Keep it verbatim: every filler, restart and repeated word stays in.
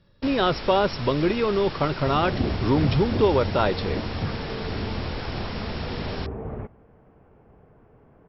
ની આસપાસ બંગડીઓનો ખણખણાટ રૂમઝૂમતો વર્તાય છે.